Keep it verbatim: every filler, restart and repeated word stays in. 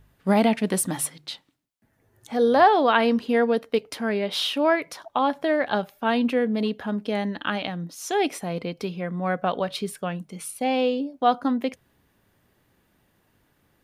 right after this message. Hello, I am here with Victoria Short, author of Find Your Mini Pumpkin. I am so excited to hear more about what she's going to say. Welcome, Victoria.